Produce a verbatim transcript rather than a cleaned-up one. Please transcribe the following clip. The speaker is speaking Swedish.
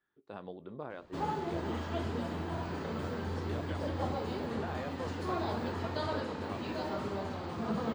det här med Odenberg att det är Nej, jag får